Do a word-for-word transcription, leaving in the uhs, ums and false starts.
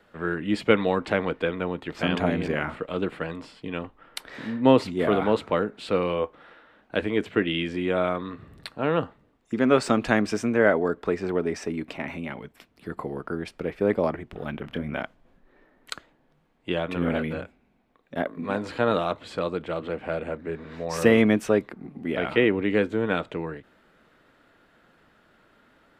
You spend more time with them than with your family. Sometimes, and yeah. For other friends, you know, most yeah. for the most part. So I think it's pretty easy. Um, I don't know. Even though sometimes, isn't there at workplaces where they say you can't hang out with your coworkers? But I feel like a lot of people end up doing that. Yeah, I've Do never you know had I mean? that. Yeah. Mine's kind of the opposite. All the jobs I've had have been more... Same. It's like, yeah. Like, hey, what are you guys doing after work?